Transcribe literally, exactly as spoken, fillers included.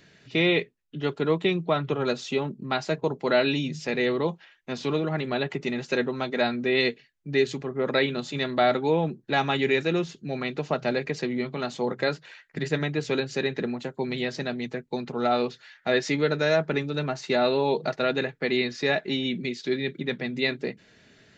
Que yo creo que en cuanto a relación masa corporal y cerebro, es uno de los animales que tiene el cerebro más grande de su propio reino. Sin embargo, la mayoría de los momentos fatales que se viven con las orcas, tristemente suelen ser, entre muchas comillas, en ambientes controlados. A decir verdad, aprendo demasiado a través de la experiencia y mi estudio independiente.